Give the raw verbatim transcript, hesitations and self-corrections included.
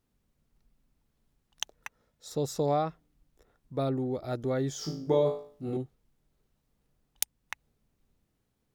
Sosoa balu aduai sugbo'nu.